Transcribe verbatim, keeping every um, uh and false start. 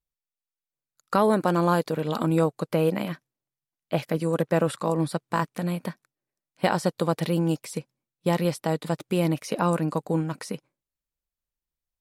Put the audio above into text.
Kauempana laiturilla on joukko teinejä, ehkä juuri peruskoulunsa päättäneitä. He asettuvat ringiksi, järjestäytyvät pieneksi aurinkokunnaksi.